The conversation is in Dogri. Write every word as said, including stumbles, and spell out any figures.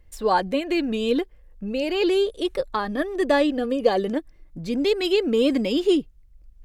सोआदें दे मेल मेरे लेई इक आनंददाई नमीं गल्ल न जिं'दी मिगी मेद नेईं ही।